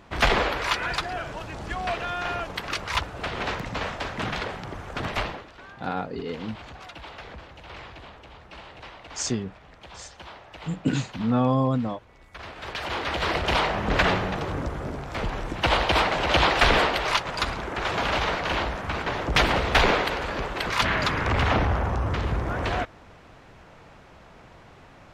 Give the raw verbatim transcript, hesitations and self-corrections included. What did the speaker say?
Ah, bien. Sí. No, no.